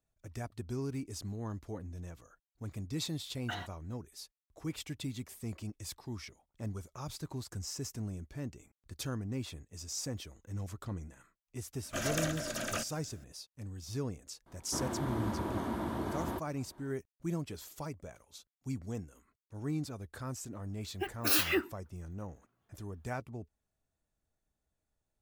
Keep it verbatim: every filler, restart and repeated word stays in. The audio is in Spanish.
Adaptability is more important than ever. When conditions change without notice, quick strategic thinking is crucial. And with obstacles consistently impending, determination is essential in overcoming them. It's this willingness, decisiveness, and resilience that sets Marines apart. With our fighting spirit, we don't just fight battles, we win them. Marines are the constant our nation counts on to fight the unknown. And through adaptable